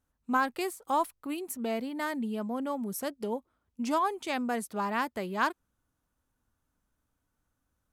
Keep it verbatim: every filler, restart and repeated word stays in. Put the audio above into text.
Marquess of ક્વીન્સબેરીના નિયમોનો મુસદ્દો John chambers દ્વારા તૈયાર